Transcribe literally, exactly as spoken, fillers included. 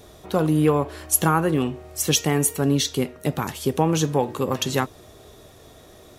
ali i o stradanju sveštenstva Niške eparhije. Pomaže Bog, oče đakono.